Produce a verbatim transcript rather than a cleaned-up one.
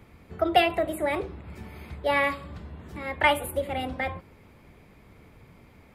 Compared to this one, yeah, uh, price is different, but